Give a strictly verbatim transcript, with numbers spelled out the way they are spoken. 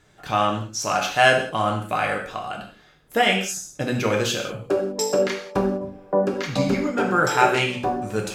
com slash head on fire pod. Thanks, and enjoy the show. Do you remember having the